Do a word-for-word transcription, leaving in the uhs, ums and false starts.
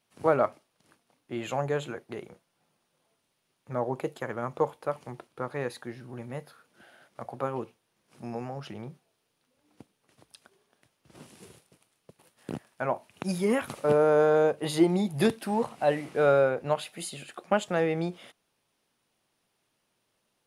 Voilà, et j'engage le game. Ma roquette qui arrivait un peu en retard comparé à ce que je voulais mettre, enfin, comparé au, au moment où je l'ai mis. Alors, hier, euh, j'ai mis deux tours à lui. Euh, non, je sais plus si je. Moi, je n'avais mis.